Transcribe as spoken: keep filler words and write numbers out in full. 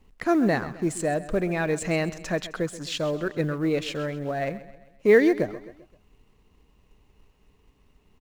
"Come now," he said, putting out his hand to touch Chris's shoulder in a reassuring way. "Here you go."